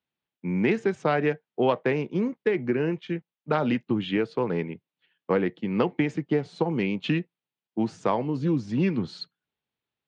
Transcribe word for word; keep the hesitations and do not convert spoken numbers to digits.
necessária ou até integrante da liturgia solene. Olha aqui, não pense que é somente os salmos e os hinos